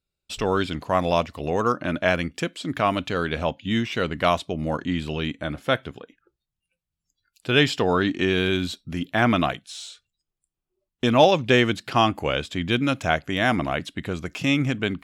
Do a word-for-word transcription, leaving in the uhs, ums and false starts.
stories in chronological order and adding tips and commentary to help you share the gospel more easily and effectively. Today's story is the Ammonites. In all of David's conquest, he didn't attack the Ammonites because the king had been